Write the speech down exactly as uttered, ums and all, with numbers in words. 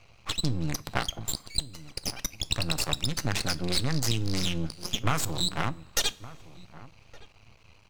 Ten osobnik naśladuje między innymi Mazurka,